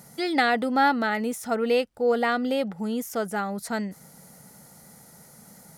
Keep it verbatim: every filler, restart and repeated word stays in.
तमिलनाडुमा मानिसहरूले कोलामले भुइँ सजाउँछन्।